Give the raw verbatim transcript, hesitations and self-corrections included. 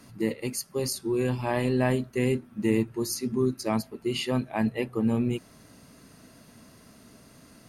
The expressway highlighted the possible transportation and economic